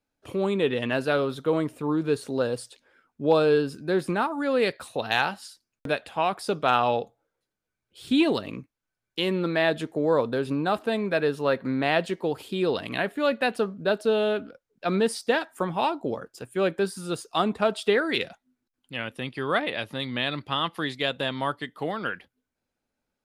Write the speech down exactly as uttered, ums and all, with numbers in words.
pointed in as I was going through this list was there's not really a class that talks about healing in the magical world. There's nothing that is like magical healing. And I feel like that's a that's a, a misstep from Hogwarts. I feel like this is an untouched area. Yeah, I think you're right. I think Madame Pomfrey's got that market cornered.